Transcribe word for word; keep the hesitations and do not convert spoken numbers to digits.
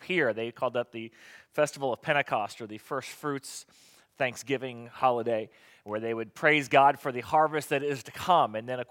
here. They called that the Festival of Pentecost, or the First Fruits Thanksgiving holiday, where they would praise God for the harvest that is to come. And then, of